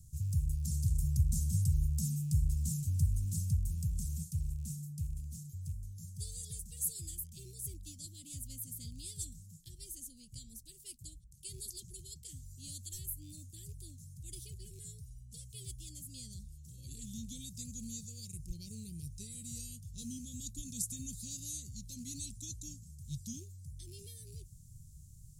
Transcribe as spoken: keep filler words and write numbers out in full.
Todas las personas hemos sentido varias veces el miedo. A veces ubicamos perfecto qué nos lo provoca y otras no tanto. Por ejemplo, Mau, ¿tú a qué le tienes miedo? Ay, Aileen, yo le tengo miedo a reprobar una materia, a mi mamá cuando esté enojada y también al coco. ¿Y tú? A mí me dan muy